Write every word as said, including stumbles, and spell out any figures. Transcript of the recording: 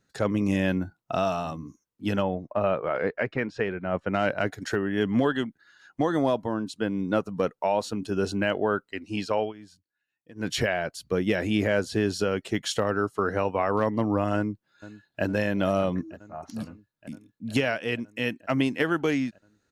coming in. Um, you know, uh, I, I can't say it enough, and I, I contributed. Morgan Morgan Wellborn's been nothing but awesome to this network, and he's always in the chats. But yeah, he has his uh, Kickstarter for Helvira on the Run, and then um, awesome. yeah, and and I mean everybody.